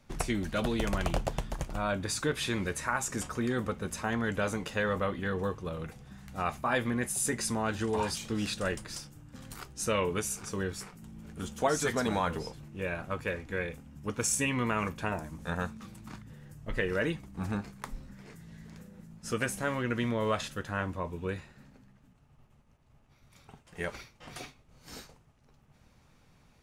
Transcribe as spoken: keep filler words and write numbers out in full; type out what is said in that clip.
to double your money. Uh, description, the task is clear, but the timer doesn't care about your workload. Uh, five minutes, six modules, three strikes. So this, so we have there's twice as many modules. modules. Yeah. Okay. Great. With the same amount of time. Uh huh. Okay. You ready? Mm-hmm. So this time we're gonna be more rushed for time, probably. Yep.